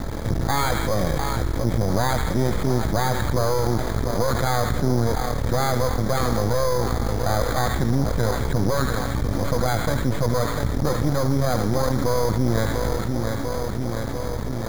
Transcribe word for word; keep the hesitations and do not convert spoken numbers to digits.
iPhone. You can wash dishes, wash clothes, work out to it, drive up and down the road, uh, or commute to, to work. So guys, thank you so much. Look, you know we have one goal here, goal here, goal here, goal here.